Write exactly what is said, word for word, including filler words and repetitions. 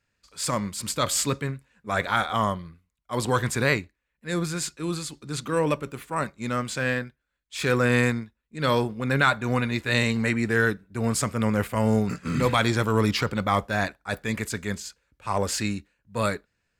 some some stuff slipping. Like I um I was working today, and it was this it was this this girl up at the front. You know what I'm saying? Chilling. You know, when they're not doing anything, maybe they're doing something on their phone. Nobody's ever really tripping about that. I think it's against policy, but